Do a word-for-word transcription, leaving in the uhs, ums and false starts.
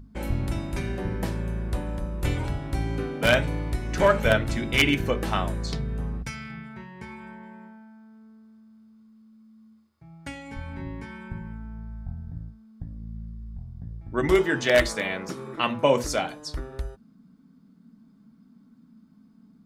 Then, torque them to eighty foot-pounds. Remove your jack stands on both sides.